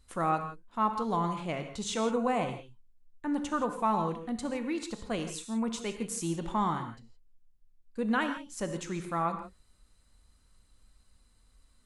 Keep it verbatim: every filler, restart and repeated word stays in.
Frog hopped along ahead to show the way, and the turtle followed until they reached a place from which they could see the pond. "Good night," said the tree frog.